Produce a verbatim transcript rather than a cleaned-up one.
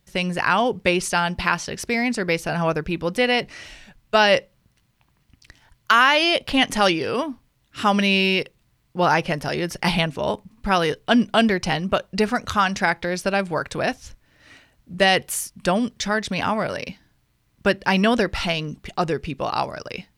things out based on past experience or based on how other people did it. But I can't tell you how many, well, I can tell you it's a handful, probably un- under ten, but different contractors that I've worked with that don't charge me hourly. But I know they're paying other people hourly.